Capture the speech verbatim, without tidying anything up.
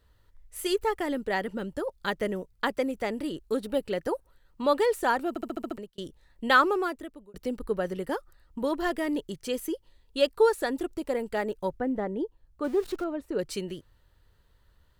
శీతాకాలం ప్రారంభంతో, అతను, అతని తండ్రి ఉజ్బెక్లతో, మొఘల్ సార్వభౌమాధికారానికి నామమాత్రపు గుర్తింపుకు బదులుగా భూభాగాన్ని ఇచ్చేసి, ఎక్కువ సంతృప్తికరం కాని ఒప్పందాన్ని కుదుర్చుకోవలసి వచ్చింది.